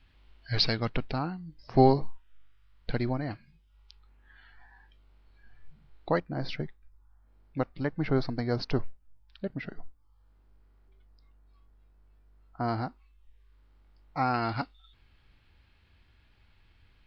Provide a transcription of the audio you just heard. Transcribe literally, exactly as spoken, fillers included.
As I got the time, four thirty-one A M Quite nice trick, but let me show you something else too. Let me show you. Uh-huh. Uh-huh.